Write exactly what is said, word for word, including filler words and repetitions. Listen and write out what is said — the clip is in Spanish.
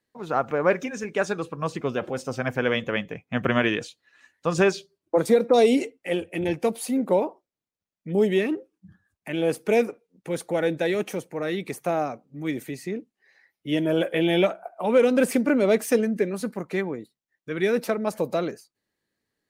Pues a ver, ¿quién es el que hace los pronósticos de apuestas en N F L veinte veinte en primero y diez? Entonces... Por cierto, ahí el, en el top cinco, muy bien. En el spread, pues cuarenta y ocho por ahí, que está muy difícil. Y en el, en el over-under siempre me va excelente, no sé por qué, güey. Debería de echar más totales.